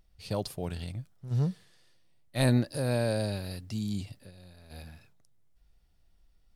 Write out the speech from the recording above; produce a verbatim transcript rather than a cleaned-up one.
geldvorderingen. Mm-hmm. En uh, die uh,